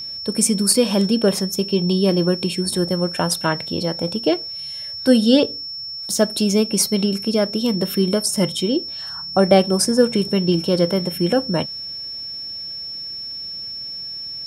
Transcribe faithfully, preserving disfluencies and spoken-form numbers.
तो किसी दूसरे हेल्दी पर्सन से किडनी या लिवर टिश्यूज़ जो होते हैं वो ट्रांसप्लांट किए जाते हैं, ठीक है। तो ये सब चीज़ें किस में डील की जाती हैं, in the field of surgery, और डायग्नोसिस और ट्रीटमेंट डील किया जाता है in the field of medicine.